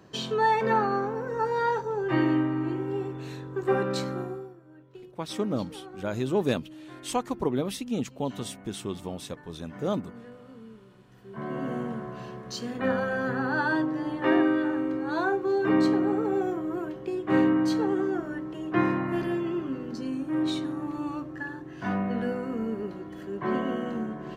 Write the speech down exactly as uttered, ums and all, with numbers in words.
Equacionamos, já resolvemos. Só que o problema é o seguinte: quanto as pessoas vão se aposentando,